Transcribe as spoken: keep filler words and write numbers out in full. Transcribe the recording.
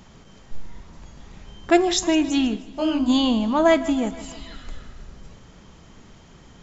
конечно иди умнее молодец